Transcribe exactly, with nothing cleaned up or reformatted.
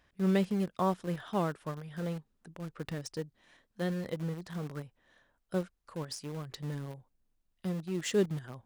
"You're making it awfully hard for me, honey," the boy protested, then admitted humbly, "Of course you want to know. And you should know.